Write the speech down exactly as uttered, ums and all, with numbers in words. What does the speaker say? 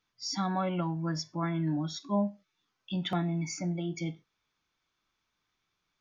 Samoylov was born in Moscow into an assimilated